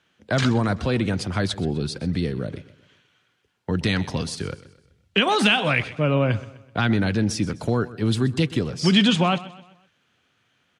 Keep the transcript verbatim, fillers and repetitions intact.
everyone I played against in high school was N B A ready. Or damn close to it. And what was that like, by the way? I mean, I didn't see the court. It was ridiculous. Would you just watch?